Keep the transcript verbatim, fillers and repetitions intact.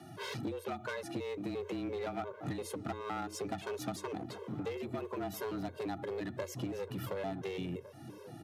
E os locais que têm melhor isso para se encaixar nesse orçamento. Desde quando começamos aqui na primeira pesquisa, que foi a de